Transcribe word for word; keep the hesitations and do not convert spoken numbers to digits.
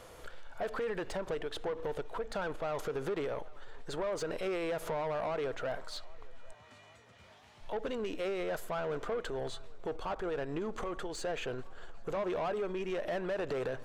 I've created a template to export both a QuickTime file for the video, as well as an A A F for all our audio tracks. Opening the A A F file in Pro Tools will populate a new Pro Tools session with all the audio media and metadata